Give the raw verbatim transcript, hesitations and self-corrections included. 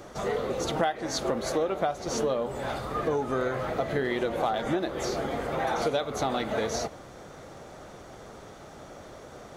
It's to practice from slow to fast to slow over a period of five minutes. So that would sound like this.